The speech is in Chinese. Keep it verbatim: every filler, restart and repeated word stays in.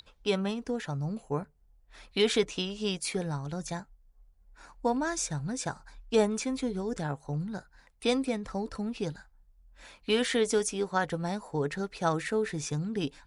也没多少农活，于是提议去姥姥家。我妈想了想，眼睛就有点红了，点点头同意了。于是就计划着买火车票，收拾行李，